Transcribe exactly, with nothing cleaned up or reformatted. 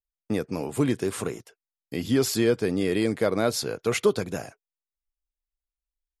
Нет, ну, вылитый Фрейд. Если это не реинкарнация, то что тогда?